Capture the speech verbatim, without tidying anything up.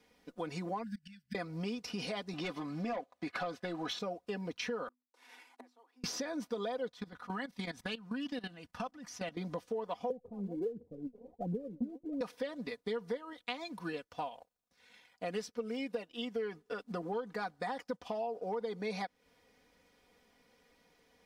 When he wanted to give them meat, he had to give them milk because they were so immature. And so he sends the letter to the Corinthians. They read it in a public setting before the whole congregation, and they're deeply offended. They're very angry at Paul. And it's believed that either the word got back to Paul or they may have